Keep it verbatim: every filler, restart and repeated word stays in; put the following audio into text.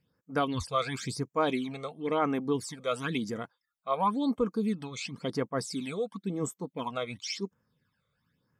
В давно сложившейся паре именно Уран и был всегда за лидера, а Вавон только ведущим, хотя по силе и опыту не уступал на вид щуп.